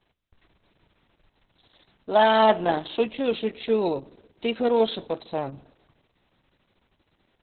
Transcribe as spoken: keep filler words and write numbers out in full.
ладно шучу шучу ты хороший пацан